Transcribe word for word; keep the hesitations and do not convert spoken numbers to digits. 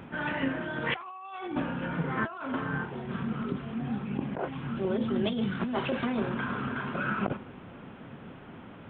Well, listen to me. I'm not your friend.